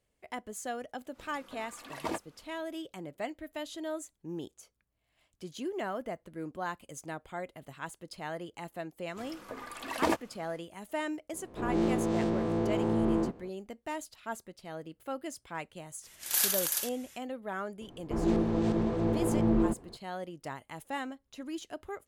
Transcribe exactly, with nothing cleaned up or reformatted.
Episode of the podcast where hospitality and event professionals meet. Did you know that The Room Block is now part of the Hospitality F M family? Hospitality F M is a podcast network dedicated to bringing the best hospitality-focused podcasts to those in and around the industry. Visit hospitality dot f m to reach a portfolio